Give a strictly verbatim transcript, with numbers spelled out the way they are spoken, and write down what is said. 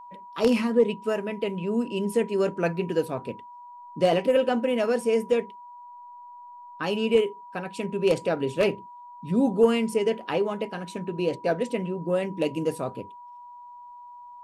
I have a requirement and you insert your plug into the socket. The electrical company never says that I need a connection to be established, right? You go and say that I want a connection to be established and you go and plug in the socket.